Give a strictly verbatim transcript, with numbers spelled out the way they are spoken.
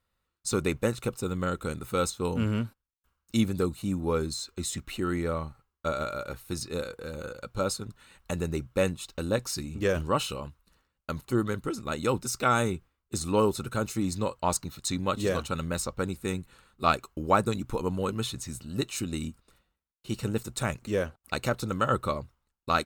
So they benched Captain America in the first film, mm-hmm. even though he was a superior uh, a, phys- uh, a person. And then they benched Alexei yeah. in Russia and threw him in prison. Like, yo, this guy is loyal to the country. He's not asking for too much. Yeah. He's not trying to mess up anything. Like, why don't you put him on more missions? He's literally, he can lift a tank. Yeah. Like Captain America, like,